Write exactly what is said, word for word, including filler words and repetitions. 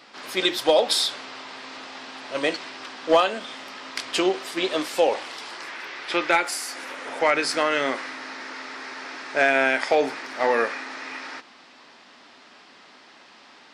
Phillips bolts. I mean, one, two, three, and four. So that's what is gonna uh, hold our